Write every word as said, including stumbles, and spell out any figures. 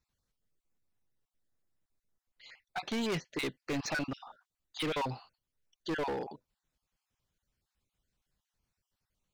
Aquí, este, pensando, quiero, quiero